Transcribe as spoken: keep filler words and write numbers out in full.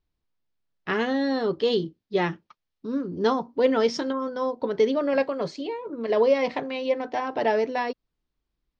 Ah, okey, ya. Mm, no, bueno, eso no no, como te digo, no la conocía, me la voy a dejarme ahí anotada para verla ahí.